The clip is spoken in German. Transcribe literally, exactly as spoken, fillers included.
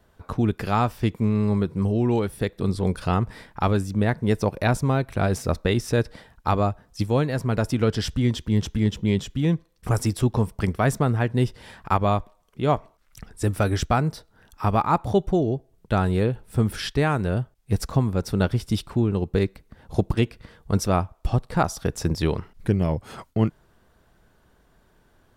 coole Grafiken und mit einem Holo-Effekt und so ein Kram. Aber sie merken jetzt auch erstmal, klar ist das Base-Set, aber sie wollen erstmal, dass die Leute spielen, spielen, spielen, spielen, spielen. Was die Zukunft bringt, weiß man halt nicht. Aber ja, sind wir gespannt. Aber apropos, Daniel, fünf Sterne, jetzt kommen wir zu einer richtig coolen Rubrik, Rubrik und zwar Podcast-Rezension. Genau. Und